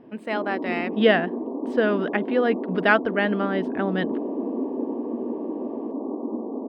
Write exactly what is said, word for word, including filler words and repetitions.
on sale that day. Yeah. So I feel like without the randomized element